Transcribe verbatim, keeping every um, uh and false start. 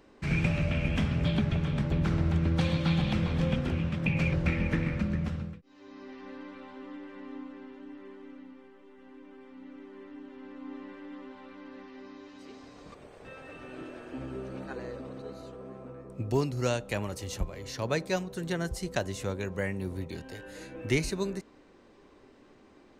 বন্ধুরা কেমন আছেন সবাই সবাইকে আমন্ত্রণ জানাচ্ছি কাজী সোহাগের ব্র্যান্ড নিউ ভিডিওতে। দেশ এবং